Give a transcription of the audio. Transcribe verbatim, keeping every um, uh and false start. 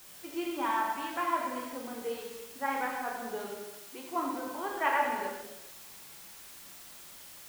सिखिरिया बे बाहागोनि सोमोन्दै जाय बाथ्रा बुंदों बेखौ आं जोबोद रागा जोंदों।